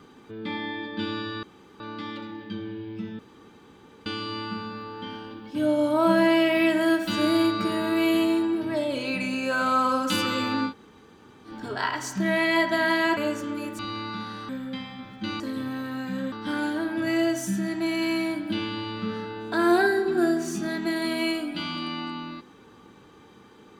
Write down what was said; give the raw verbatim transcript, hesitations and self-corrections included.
You're the flickering radio sing, the last thread that gives me I'm listening, I'm listening.